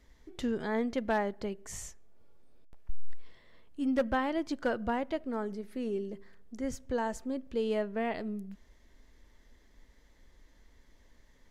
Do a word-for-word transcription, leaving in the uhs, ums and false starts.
to antibiotics. In the biological biotechnology field, this plasmid play a very